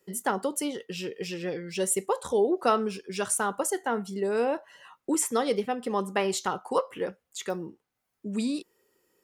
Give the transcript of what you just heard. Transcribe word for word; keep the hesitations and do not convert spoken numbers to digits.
je dis tantôt, tu sais, je, je, je, je sais pas trop, comme je, je ressens pas cette envie-là. Ou sinon, il y a des femmes qui m'ont dit, ben, je suis en couple. Je suis comme, oui.